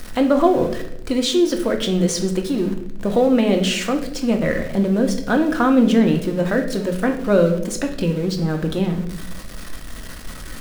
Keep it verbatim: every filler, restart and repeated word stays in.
And behold, to the Shoes of Fortune this was the cue. The whole man shrunk together, and a most uncommon journey through the hearts of the front row of the spectators now began.